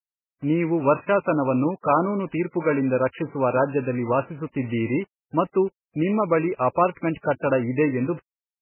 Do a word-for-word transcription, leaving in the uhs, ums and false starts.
ನೀವು ವರ್ಷಾಸನವನ್ನು ಕಾನೂನು ತೀರ್ಪುಗಳಿಂದ ರಕ್ಷಿಸುವ ರಾಜ್ಯದಲ್ಲಿ ವಾಸಿಸುತ್ತಿದ್ದೀರಿ ಮತ್ತು ನಿಮ್ಮ ಬಳಿ ಅಪಾರ್ಟ್ಮೆಂಟ್ ಕಟ್ಟಡ ಇದೆ ಎಂದು